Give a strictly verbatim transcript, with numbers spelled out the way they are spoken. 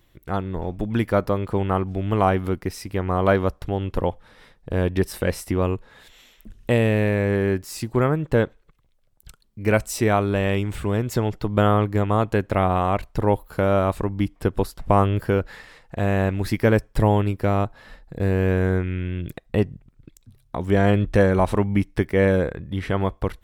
hanno pubblicato anche un album live che si chiama Live at Montreux eh, Jazz Festival. E sicuramente grazie alle influenze molto ben amalgamate tra art rock, afrobeat, post-punk, eh, musica elettronica ehm, e ovviamente l'afrobeat che diciamo è, port-